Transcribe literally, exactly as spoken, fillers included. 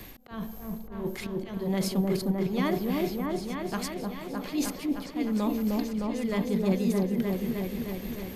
aux critères de nation postcoloniale, parce que culturellement, l'impérialisme